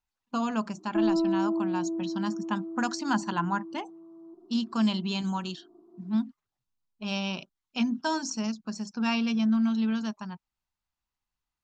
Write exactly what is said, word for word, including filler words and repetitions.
todo lo que está relacionado con las personas que están próximas a la muerte y con el bien morir. Ujú. Eh, entonces, pues estuve ahí leyendo unos libros de tanatólogo